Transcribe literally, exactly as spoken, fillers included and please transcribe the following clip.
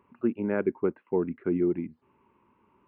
inadequate for the Coyotes.